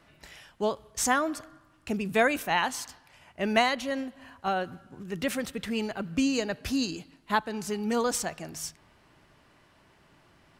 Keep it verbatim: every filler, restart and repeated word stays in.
Well, sounds can be very fast. Imagine uh, the difference between a B and a P happens in milliseconds.